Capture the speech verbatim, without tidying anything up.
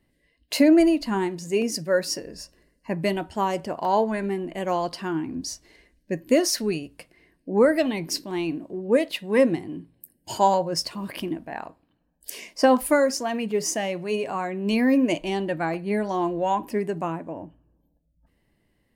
Too many times these verses have been applied to all women at all times, but this week we're going to explain which women Paul was talking about. So first, let me just say we are nearing the end of our year-long walk through the Bible.